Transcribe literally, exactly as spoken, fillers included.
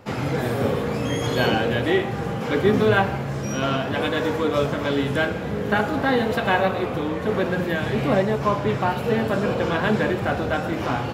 Nah, jadi begitulah uh, yang ada di Football Family. Dan statuta yang sekarang itu sebenarnya itu hanya copy paste penerjemahan dari statuta FIFA.